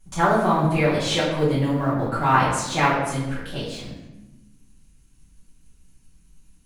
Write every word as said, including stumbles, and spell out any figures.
The telephone fairly shook with innumerable cries, shouts, and imprecations.